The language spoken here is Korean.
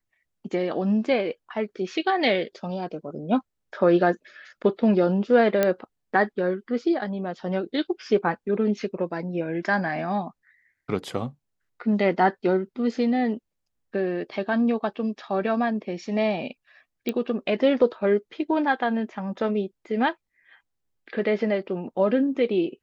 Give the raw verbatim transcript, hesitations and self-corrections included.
이제 언제 할지 시간을 정해야 되거든요. 저희가 보통 연주회를 낮 열두 시 아니면 저녁 일곱 시 반, 이런 식으로 많이 열잖아요. 그렇죠. 근데 낮 열두 시는 그 대관료가 좀 저렴한 대신에, 그리고 좀 애들도 덜 피곤하다는 장점이 있지만, 그 대신에 좀 어른들이